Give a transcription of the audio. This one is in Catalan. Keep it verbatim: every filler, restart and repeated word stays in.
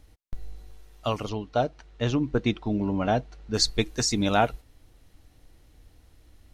El resultat és un petit conglomerat d'aspecte similar.